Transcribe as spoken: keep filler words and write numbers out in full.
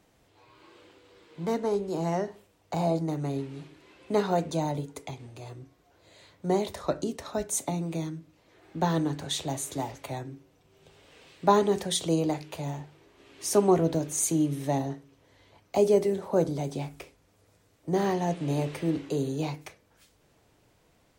Ne menj el, el ne menj, ne hagyjál itt engem, mert ha itt hagysz engem, bánatos lesz lelkem. Bánatos lélekkel, szomorodott szívvel, egyedül hogy legyek, nálad nélkül éljek?